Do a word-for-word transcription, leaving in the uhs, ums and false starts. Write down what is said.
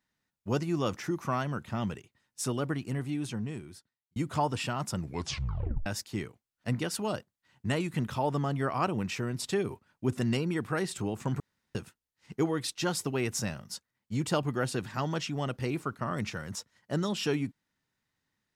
Whether you love true crime or comedy, celebrity interviews or news, you call the shots on What's S Q. And guess what? Now you can call them on your auto insurance too with the Name Your Price tool from Progressive. It works just the way it sounds. You tell Progressive how much you want to pay for car insurance, and they'll show you